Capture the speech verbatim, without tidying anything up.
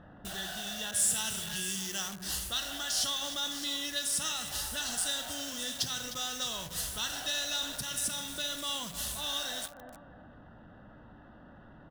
سرگیرم بر مشامم میرسد لحظه بوی کربلا بر دلم ترسم به ما آرز